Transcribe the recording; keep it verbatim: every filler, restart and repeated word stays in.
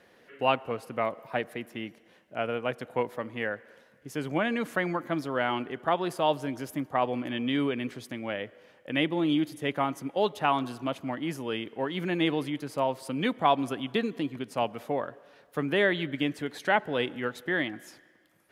blog post about hype fatigue uh, that I'd like to quote from here. He says, when a new framework comes around, it probably solves an existing problem in a new and interesting way, enabling you to take on some old challenges much more easily, or even enables you to solve some new problems that you didn't think you could solve before. From there, you begin to extrapolate your experience.